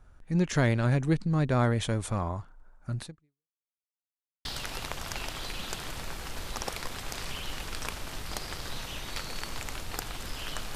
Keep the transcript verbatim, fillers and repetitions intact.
In the train I had written my diary so far, and simply...